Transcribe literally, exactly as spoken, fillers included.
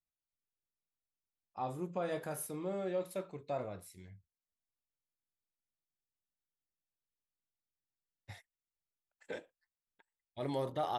Avrupa yakası mı yoksa Kurtlar Vadisi mi? Oğlum orada